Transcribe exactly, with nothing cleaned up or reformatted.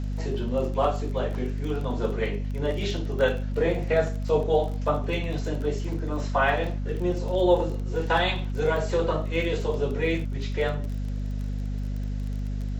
oxygen blood supply, perfusion of the brain. In addition to that, brain has so-called spontaneous and asynchronous firing. That means all of the time there are certain areas of the brain which can